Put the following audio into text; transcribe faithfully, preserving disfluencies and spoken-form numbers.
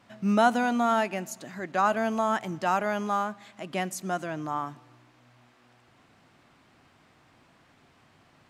mother-in-law against her daughter-in-law, and daughter-in-law against mother-in-law.